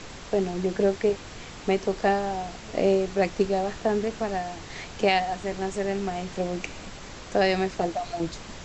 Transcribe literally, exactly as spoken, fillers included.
Bueno, yo creo que me toca eh, practicar bastante para que hacer nacer el maestro, porque todavía me falta mucho.